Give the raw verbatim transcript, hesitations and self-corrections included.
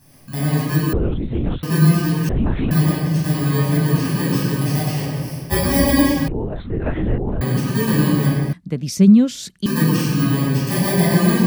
Todos los diseños se imaginan. Bodas de trajes de boda. De diseños y